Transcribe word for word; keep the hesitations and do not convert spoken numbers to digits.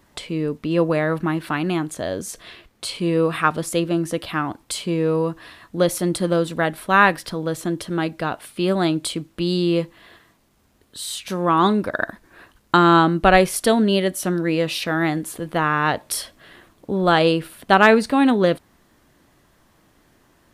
to be aware of my finances, to have a savings account, to listen to those red flags, to listen to my gut feeling, to be stronger. Um, but I still needed some reassurance that life, that I was going to live